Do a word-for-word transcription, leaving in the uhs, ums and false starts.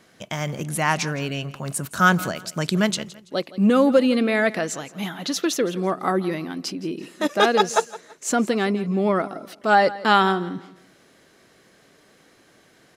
and exaggerating points of conflict, like you mentioned. Like, nobody in America is like, man, I just wish there was more arguing on T V. That is something I need more of. But um,